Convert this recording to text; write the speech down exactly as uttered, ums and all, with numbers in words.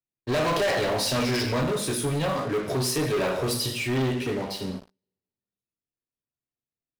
L'avocat et ancien juge Moineau se souvient le procès de la prostituée Clémentine.